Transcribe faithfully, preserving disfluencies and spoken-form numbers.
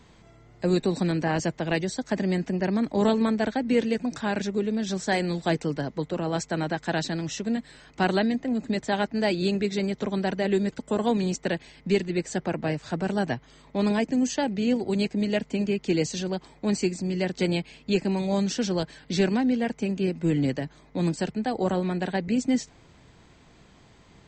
Әуе толқынында Азаттық радиосы қадірмен тыңдарман, оралмандарға берілетін қаржы көлемі жыл сайын ұлғайтылды. Бұл туралы Астанада қарашаның үші күні парламенттің үкімет сағатында еңбек және тұрғындарды әлеуметтік қорғау министрі Бердібек Сапарбаев хабарлады. Оның айтуынша, биыл он екі миллиард теңге, келесі жылы он сегіз миллиард және екі мың оныншы жылы жиырма миллиард теңге бөлінеді. Оның сыртында оралмандарға бизнес